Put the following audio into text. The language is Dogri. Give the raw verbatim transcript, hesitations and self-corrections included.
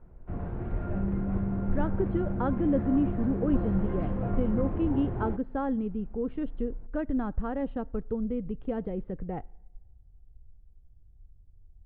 ट्रक च अग्ग लग्गनी शुरू होई जंदी ऐ ते लोकें गी अग्ग स्हालने दी कोशश च घटना थाह्रै शा परतोंदे दिक्खेआ जाई सकदा ऐ।